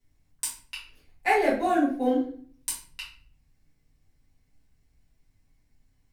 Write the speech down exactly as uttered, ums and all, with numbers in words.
Ele bɔlu ƒom.